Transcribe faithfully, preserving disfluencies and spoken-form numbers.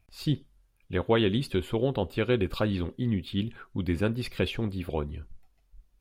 Si, les royalistes sauront en tirer des trahisons inutiles ou des indiscrétions d'ivrogne.